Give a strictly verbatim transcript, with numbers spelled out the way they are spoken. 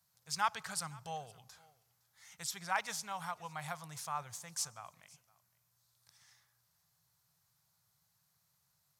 is not because I'm bold. It's because I just know how, what my Heavenly Father thinks about me.